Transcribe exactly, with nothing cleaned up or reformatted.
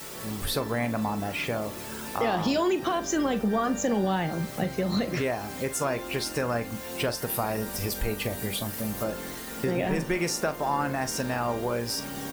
so random on that show. Yeah, um, he only pops in like once in a while, I feel like. Yeah, it's like just to like justify his paycheck or something. But his, yeah. his biggest stuff on S N L was